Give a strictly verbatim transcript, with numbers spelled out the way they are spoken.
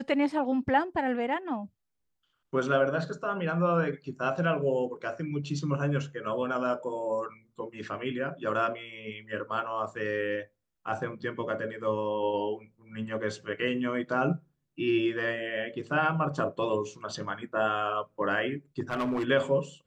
tenías algún plan para el verano? Pues la verdad es que estaba mirando de quizá hacer algo, porque hace muchísimos años que no hago nada con, con mi familia y ahora mi, mi hermano hace, hace un tiempo que ha tenido un, un niño que es pequeño y tal, y de quizá marchar todos una semanita por ahí, quizá no muy lejos,